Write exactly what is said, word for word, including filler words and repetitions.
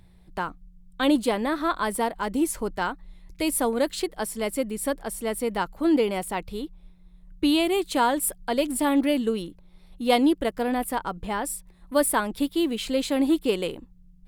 आणि ज्यांना हा आजार आधीच होता ते संरक्षित असल्याचे दिसत असल्याचे दाखवून देण्यासाठी पिएरे चार्ल्स अलेक्झांड्रे लुई यांनी प्रकरणाचा अभ्यास व सांख्यिकी विश्लेषणही केले.